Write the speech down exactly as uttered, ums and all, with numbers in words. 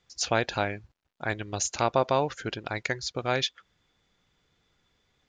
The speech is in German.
zwei Teilen, einem Mastaba-Bau für den Eingangsbereich